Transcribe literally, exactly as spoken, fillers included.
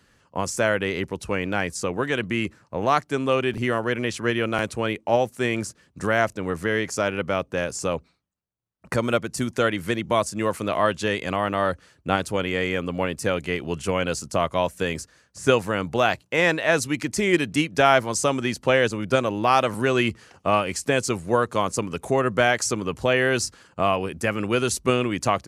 on Saturday, April twenty-ninth. So we're going to be locked and loaded here on Raider Nation Radio nine twenty, all things draft, and we're very excited about that. So coming up at two thirty, Vinny Bonsignore from the R J and R and R nine twenty A M, the morning tailgate, will join us to talk all things silver and black. And as we continue to deep dive on some of these players, and we've done a lot of really uh, extensive work on some of the quarterbacks, some of the players. Uh, with Devin Witherspoon, we talked